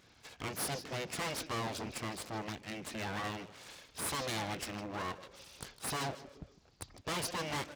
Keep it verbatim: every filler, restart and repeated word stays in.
and simply transpose and transform it into your own semi-original work. So, based on that